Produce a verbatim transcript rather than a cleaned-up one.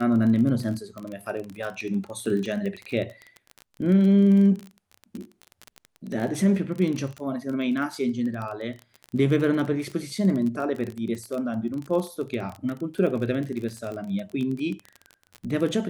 non ha nemmeno senso secondo me fare un viaggio in un posto del genere, perché mm, ad esempio proprio in Giappone, secondo me in Asia in generale, devi avere una predisposizione mentale per dire sto andando in un posto che ha una cultura completamente diversa dalla mia, quindi devo già